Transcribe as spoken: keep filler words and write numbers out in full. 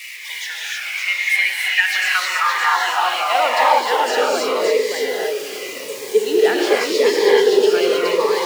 That's just how we are now. Oh, totally, totally. If you actually